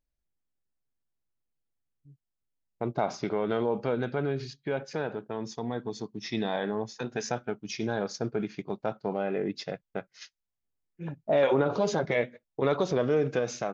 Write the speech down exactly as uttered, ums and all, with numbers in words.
Fantastico, ne, lo- ne prendo ispirazione perché non so mai cosa cucinare, nonostante sappia cucinare ho sempre difficoltà a trovare le ricette. È una cosa che, una cosa davvero interessante.